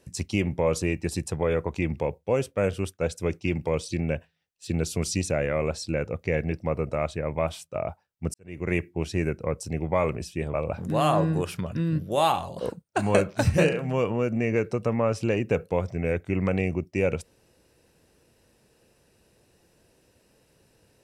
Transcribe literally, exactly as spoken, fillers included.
se kimpoo siitä ja sitten se voi joko kimpoa poispäin susta tai sitten voi kimpoa sinne, sinne sun sisään ja olla silleen, että okei, nyt mä otan tämän asian vastaan. Mutta se niinku riippuu siitä, että oot sä niinku valmis siihen valla. Wow, Guzman, mm. wow. Mutta mut, mut, niinku, tota, mä oon silleen itse pohtinut ja kyllä mä niinku tiedostan.